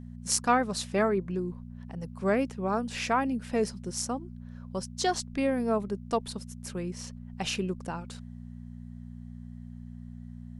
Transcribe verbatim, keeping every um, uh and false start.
The sky was very blue, and the great round shining face of the sun was just peering over the tops of the trees as she looked out.